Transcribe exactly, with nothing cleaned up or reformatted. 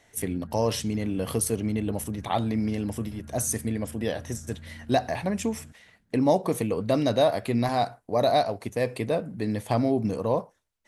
في النقاش مين اللي خسر، مين اللي المفروض يتعلم، مين اللي المفروض يتأسف، مين اللي المفروض يعتذر. لا، احنا بنشوف الموقف اللي قدامنا ده اكنها ورقة او كتاب كده، بنفهمه وبنقراه،